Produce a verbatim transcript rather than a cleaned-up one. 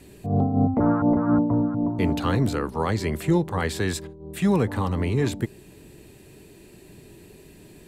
In times of rising fuel prices, fuel economy is